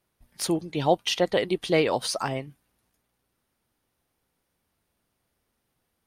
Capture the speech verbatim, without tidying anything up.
zogen die Hauptstädte in die Play-offs ein.